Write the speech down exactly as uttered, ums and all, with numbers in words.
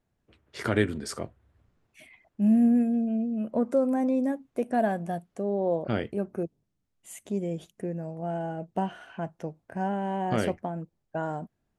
惹かれるんですか？うーん、大人になってからだと、はい。よく好きで弾くのは、バッハとか、はい。ショパンとか、